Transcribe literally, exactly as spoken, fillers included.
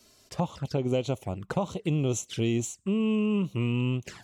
Tochtergesellschaft von Koch Industries. Mhm.